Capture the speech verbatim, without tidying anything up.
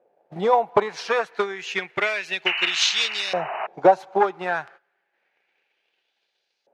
днем, предшествующим празднику Крещения Господня,